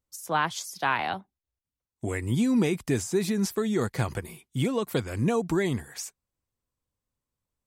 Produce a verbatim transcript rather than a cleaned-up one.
slash style. When you make decisions for your company, you look for the no-brainers.